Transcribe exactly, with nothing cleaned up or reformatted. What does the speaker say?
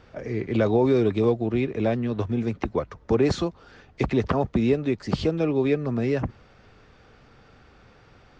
eh, el agobio de lo que va a ocurrir el año dos mil veinticuatro. Por eso es que le estamos pidiendo y exigiendo al gobierno medidas